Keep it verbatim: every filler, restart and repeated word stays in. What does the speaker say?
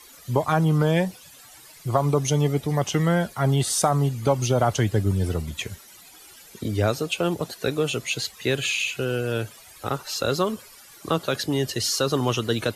bo ani my wam dobrze nie wytłumaczymy, ani sami dobrze raczej tego nie zrobicie. Ja zacząłem od tego, że przez pierwszy a, sezon, no tak mniej więcej sezon, może delikatnie